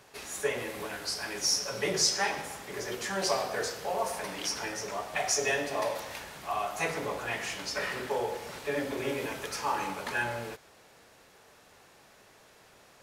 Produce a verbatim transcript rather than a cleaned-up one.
thing in Linux, and it's a big strength because it turns out there's often these kinds of uh, accidental uh, technical connections that people didn't believe in at the time, but then